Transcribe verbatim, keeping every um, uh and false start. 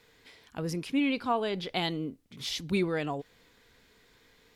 I was in community college, and we were in a